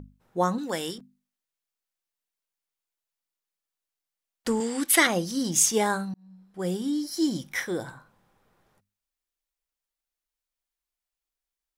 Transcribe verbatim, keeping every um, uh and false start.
王维。独在异乡为异客，